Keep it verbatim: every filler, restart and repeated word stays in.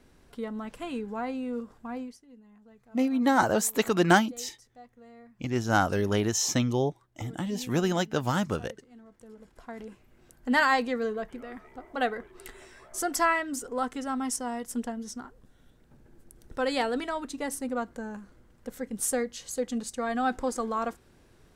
I'm like, hey, why are you why are you sitting there? Like, I'm, maybe I'm not. That was Thick of the Night. It is uh, their latest single, and I just really like the vibe of it. Interrupt their little party, and then I get really lucky there. But whatever. Sometimes luck is on my side. Sometimes it's not. But uh, yeah, let me know what you guys think about the the freaking search, search and destroy. I know I post a lot of